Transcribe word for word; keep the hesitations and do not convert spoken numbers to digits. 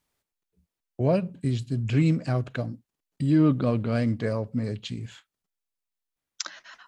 What is the dream outcome you are going to help me achieve?